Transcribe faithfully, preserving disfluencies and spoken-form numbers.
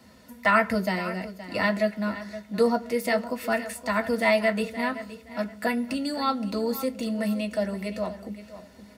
Start हो जाएगा। याद रखना, दो हफ्ते से आपको फर्क स्टार्ट हो जाएगा दिखना, और कंटिन्यू आप दो से तीन महीने करोगे तो आपको